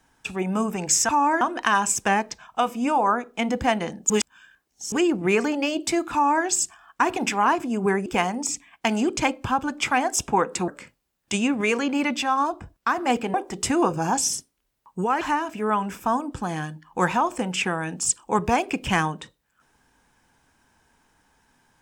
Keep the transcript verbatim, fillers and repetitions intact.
to removing some aspect of your independence. We really need two cars? I can drive you where you can, and you take public transport to work. Do you really need a job? I make it work the two of us. Why have your own phone plan or health insurance or bank account?